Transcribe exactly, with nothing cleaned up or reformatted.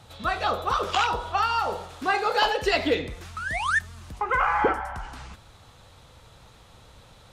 Michael! Oh! Oh! Oh! Michael got the chicken!